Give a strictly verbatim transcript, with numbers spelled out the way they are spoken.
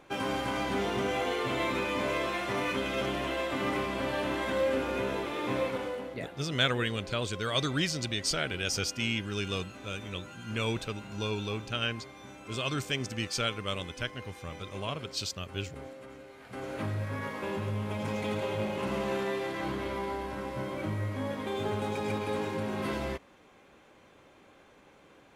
Yeah. It doesn't matter what anyone tells you. There are other reasons to be excited. S S D, really low, uh, you know, no to low load times. There's other things to be excited about on the technical front, but a lot of it's just not visual.